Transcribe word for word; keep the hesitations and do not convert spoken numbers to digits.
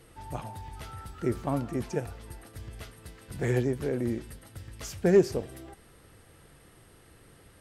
Wow, they found it uh, very, very special.